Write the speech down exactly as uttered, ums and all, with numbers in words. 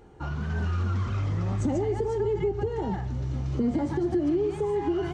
자연스러운 드리프트. 네, 사십 점 일 사